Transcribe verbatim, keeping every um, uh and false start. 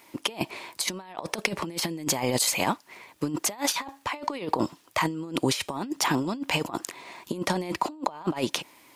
함께 주말 어떻게 보내셨는지 알려주세요. 문자 샵 팔구일공, 단문 오십 원, 장문 백 원, 인터넷 콩과 마이크